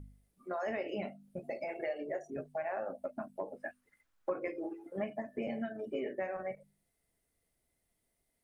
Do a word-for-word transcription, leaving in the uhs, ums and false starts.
no debería, en realidad, si yo fuera doctor tampoco, o sea, porque tú me estás pidiendo a mí que yo te haga un